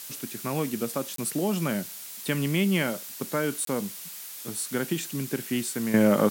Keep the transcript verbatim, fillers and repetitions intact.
что технологии достаточно сложные, тем не менее пытаются с графическими интерфейсами,